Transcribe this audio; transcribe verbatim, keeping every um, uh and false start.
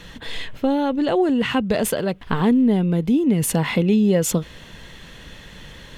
فبالأول حابة أسألك عن مدينة ساحلية صغيرة